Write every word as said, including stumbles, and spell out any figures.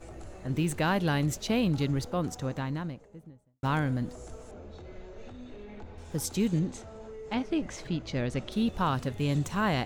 And these guidelines change in response to a dynamic business environment. For students, ethics feature as a key part of the entire